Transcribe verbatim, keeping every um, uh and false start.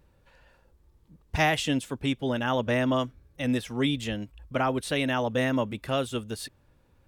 passions for people in Alabama and this region, but I would say in Alabama because of the